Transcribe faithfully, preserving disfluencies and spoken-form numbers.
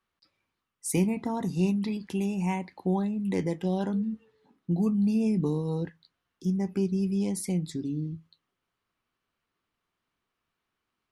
Senator Henry Clay had coined the term "good neighbor" in the previous century.